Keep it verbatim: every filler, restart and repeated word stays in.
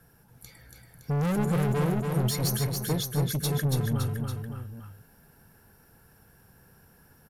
No el graveu com si es tractés d'un fitxer normal.